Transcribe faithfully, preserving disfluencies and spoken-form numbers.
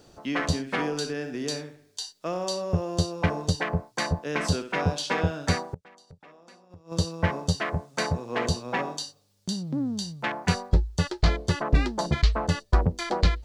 You can feel it in the air. Oh, it's a passion. Oh, oh, oh.